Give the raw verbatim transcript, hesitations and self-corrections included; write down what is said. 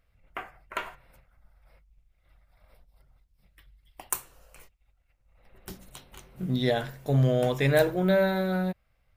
Ya, como tiene alguna